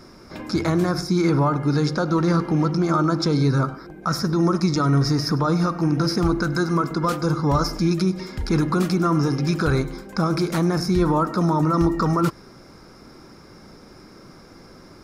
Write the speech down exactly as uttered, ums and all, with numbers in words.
कि N F C award गुज़श्ता दौरे हुकूमत में आना चाहिए था। असद उमर की जानिब से सूबाई हुकूमतों से मुतअद्दिद मरतबा दरख्वास्त की गई कि रुकन की नामजदगी करें ताकि एन एफ सी अवार्ड का मामला मुकम्मल